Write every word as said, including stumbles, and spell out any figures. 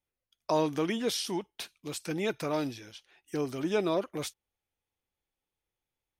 El de l'illa sud les tenia taronges i el de l'illa nord les